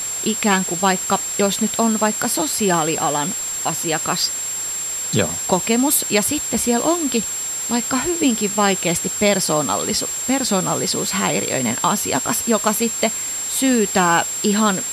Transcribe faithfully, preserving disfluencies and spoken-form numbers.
ikään kuin vaikka, jos nyt on vaikka sosiaalialan asiakas Joo. kokemus ja sitten siellä onkin vaikka hyvinkin vaikeasti persoonallisu- persoonallisuushäiriöinen asiakas, joka sitten syytää ihan